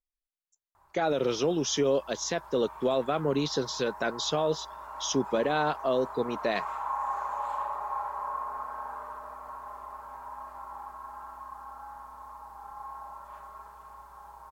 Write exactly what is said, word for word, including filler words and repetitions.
Cada resolució, excepte l'actual, va morir sense tan sols superar el comitè.